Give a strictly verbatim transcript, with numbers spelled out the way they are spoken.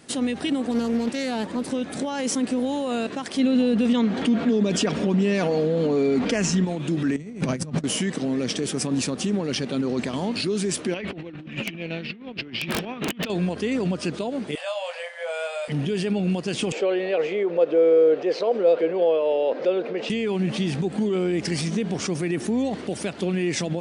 Sur mes prix, donc on a augmenté à entre trois et cinq euros par kilo de, de viande. Toutes nos matières premières ont euh, quasiment doublé. Par exemple, le sucre, on l'achetait soixante-dix centimes, on l'achète à un euro quarante. J'ose espérer qu'on voit le bout du tunnel un jour. J'y crois. Tout a augmenté au mois de septembre. Et là, on a eu euh, une deuxième augmentation sur l'énergie au mois de décembre. Là, que nous, euh, dans notre métier, on utilise beaucoup l'électricité pour chauffer les fours, pour faire tourner les chambres.